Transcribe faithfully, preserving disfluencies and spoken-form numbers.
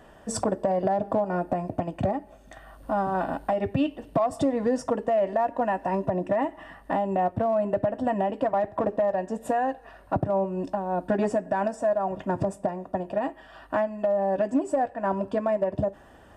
கொடுத்த எல்லாருக்கும் நான் தேங்க் பண்ணிக்கிறேன். ஐ ரிப்பீட், பாசிட்டிவ் ரிவ்யூஸ் கொடுத்த எல்லாருக்கும் நான் தேங்க் பண்ணிக்கிறேன். அண்ட் அப்புறம் இந்த படத்தில் நடிக்க வாய்ப்பு கொடுத்த ரஞ்சித் சார், அப்புறம் ப்ரொடியூசர் தானு சார், அவங்களுக்கு நான் ஃபர்ஸ்ட் தேங்க் பண்ணிக்கிறேன். அண்ட் ரஜினி சாருக்கு நான் முக்கியமாக இந்த இடத்துல